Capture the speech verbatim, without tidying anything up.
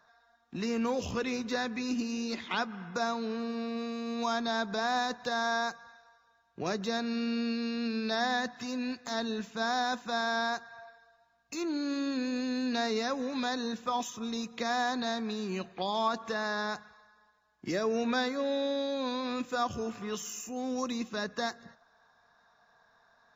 لنخرج به حبا ونباتا وجنات ألفافا إن يوم الفصل كان ميقاتا يوم ينفخ في الصور فتأتي